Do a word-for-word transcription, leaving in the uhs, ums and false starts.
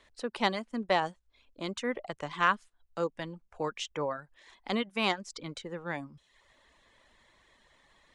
So Kenneth and Beth entered at the half-open porch door and advanced into the room.